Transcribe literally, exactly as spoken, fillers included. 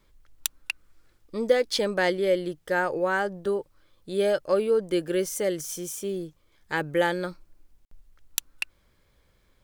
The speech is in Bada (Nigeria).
Nda cembaliye lika waldo ye oyo degré celsius ablana.